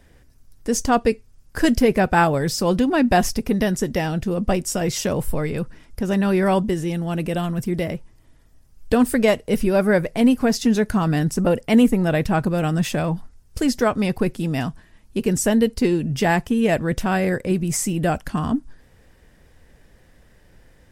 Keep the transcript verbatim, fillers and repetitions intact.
This topic could take up hours, so I'll do my best to condense it down to a bite-sized show for you, because I know you're all busy and want to get on with your day. Don't forget, if you ever have any questions or comments about anything that I talk about on the show, please drop me a quick email. You can send it to Jackie at retire A B C dot com.